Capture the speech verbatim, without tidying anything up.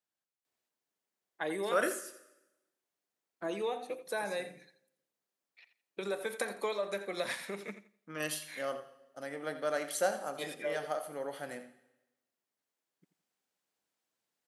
ايوه. سواريز. ايوه شفت سهله اهي. شوف لففتك الكره الارضيه كلها. ماشي يلا انا اجيب لك بقى لعيب سهل علشان ماشي، ايه يلا. هقفل واروح انام.